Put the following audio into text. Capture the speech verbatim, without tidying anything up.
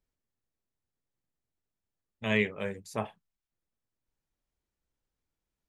ايوه ايوه صح.